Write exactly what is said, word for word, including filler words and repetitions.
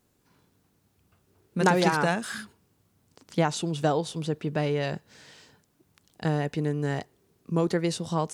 Met nou, een vliegtuig? Ja, ja, soms wel. Soms heb je bij uh, uh, heb je een uh, motorwissel gehad